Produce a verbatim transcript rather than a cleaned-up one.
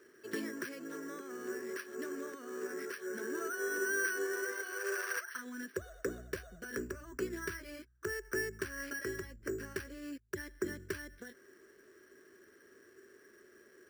Can't take no more, no more, no more. I wanna, but I'm broken hearted. Cry, cry, cry, but I like the party. Tut, tut, tut, but